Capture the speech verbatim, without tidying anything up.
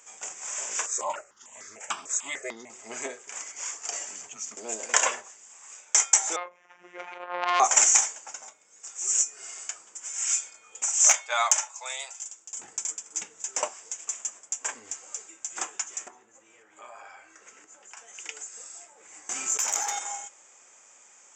So, sweeping just a minute. So, uh, out clean.